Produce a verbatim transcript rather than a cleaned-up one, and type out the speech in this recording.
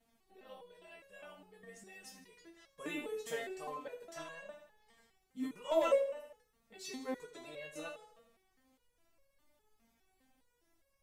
You know, man, like that. I don't remember his name. It's ridiculous. But anyways, Tragic told him at the time, you blowing it. And Sugar Ray put them hands up.